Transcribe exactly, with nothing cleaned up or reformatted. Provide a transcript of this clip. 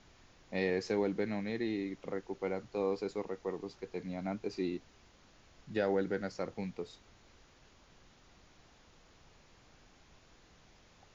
eh, se vuelven a unir y recuperan todos esos recuerdos que tenían antes y ya vuelven a estar juntos.